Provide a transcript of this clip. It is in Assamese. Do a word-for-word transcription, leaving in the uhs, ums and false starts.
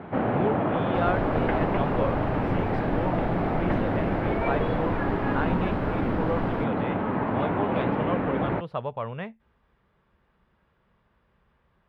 মোৰ P R A N number six four three seven three five four nine eight eight ফ'ৰৰ জৰিয়তে মই মোৰ পেঞ্চনৰ পৰিমাণটো চাব পাৰোঁনে?